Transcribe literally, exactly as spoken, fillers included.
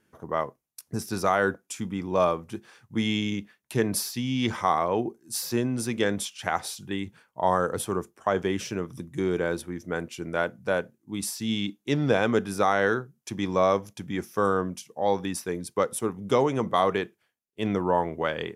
about this desire to be loved, we can see how sins against chastity are a sort of privation of the good, as we've mentioned, that that we see in them a desire to be loved, to be affirmed, all of these things, but sort of going about it in the wrong way.